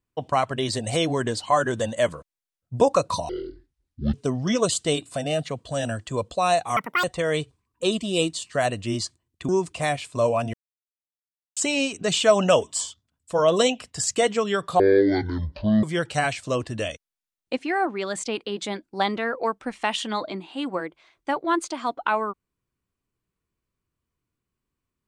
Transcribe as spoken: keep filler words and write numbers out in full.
properties in Hayward is harder than ever. Book a call with the Real Estate Financial Planner to apply our proprietary eighty-eight strategies to improve cash flow on your. See the show notes for a link to schedule your call and improve your cash flow today. If you're a real estate agent, lender, or professional in Hayward that wants to help our